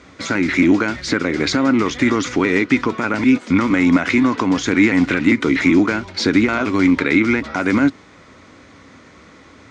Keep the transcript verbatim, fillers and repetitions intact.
y Hyuga, se regresaban los tiros. Fue épico para mí, no me imagino cómo sería entre Jito y Hyuga, sería algo increíble, además